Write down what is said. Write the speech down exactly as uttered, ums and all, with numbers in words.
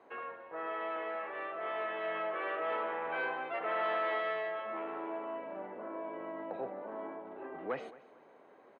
Oh, voici.